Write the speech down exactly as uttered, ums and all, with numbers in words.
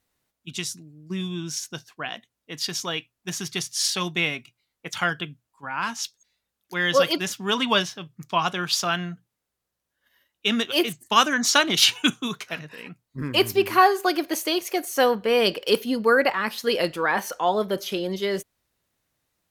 you just lose the thread. It's just like, this is just so big, it's hard to grasp. Whereas well, like this really was a father-son, im- father and son issue kind of thing. It's because like if the stakes get so big, if you were to actually address all of the changes